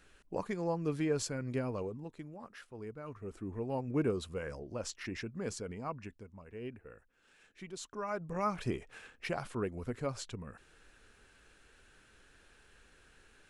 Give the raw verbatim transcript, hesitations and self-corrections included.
walking along the Via San Gallo and looking watchfully about her through her long widow's veil, lest she should miss any object that might aid her. She descried Bratti, chaffering with a customer.